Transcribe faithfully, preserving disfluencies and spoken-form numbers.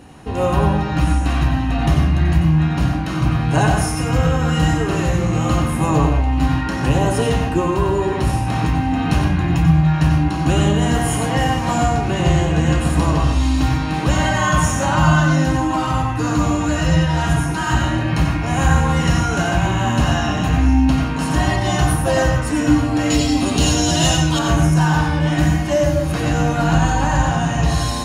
That's the way we look for as it goes. Minute frame of minute for when I saw you walk away last night, I realized then you felt to me when you left my side and didn't feel right.